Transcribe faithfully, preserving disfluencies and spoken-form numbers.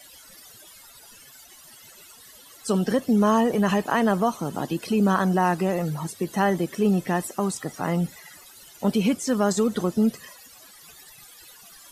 Zum dritten Mal innerhalb einer Woche war die Klimaanlage im Hospital de Clínicas ausgefallen und die Hitze war so drückend,